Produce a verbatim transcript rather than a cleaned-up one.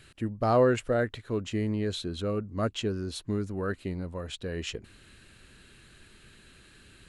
To Bauer's practical genius is owed much of the smooth working of our station.